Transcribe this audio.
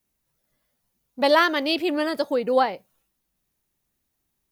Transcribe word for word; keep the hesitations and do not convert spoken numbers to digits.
เบลล่ามานี่พิมพ์แล้วเราจะคุยด้วย